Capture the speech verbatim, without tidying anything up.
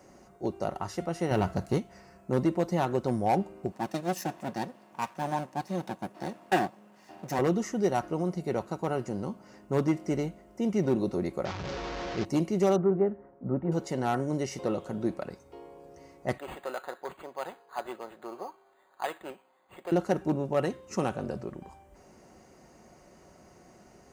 ও তার আশেপাশের এলাকাকে নদীপথে আগত মগ ও প্রতিঘাত শত্রুদের আক্রমণ প্রতিহত করতে ও জলদস্যুদের আক্রমণ থেকে রক্ষা করার জন্য নদীর তীরে তিনটি দুর্গ তৈরি করা হয়। এই তিনটি জলদুর্গের দুটি হচ্ছে নারায়ণগঞ্জের শীতলক্ষার দুই পারে, একটি শীতলক্ষার পশ্চিম পারে হাজীগঞ্জ দুর্গ, আরেকটি শীতলক্ষার পূর্ব পারে সোনাকান্দা দুর্গ।